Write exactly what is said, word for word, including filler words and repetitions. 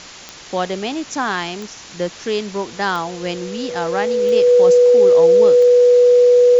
For the many times the train broke down when we are running late for school or work.